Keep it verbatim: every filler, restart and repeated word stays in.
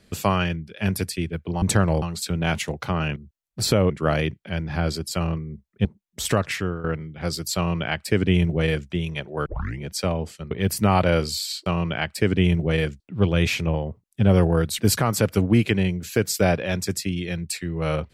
defined entity that belongs, internal, belongs to a natural kind. So, right, and has its own structure and has its own activity and way of being at work itself. And it's not as own activity and way of relational. In other words, this concept of weakening fits that entity into a